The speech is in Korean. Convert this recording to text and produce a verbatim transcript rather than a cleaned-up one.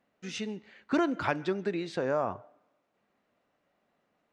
주신 그런 간정들이 있어야